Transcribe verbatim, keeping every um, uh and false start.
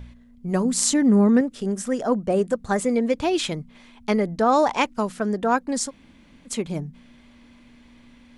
No Sir Norman Kingsley obeyed the pleasant invitation, and a dull echo from the darkness answered him.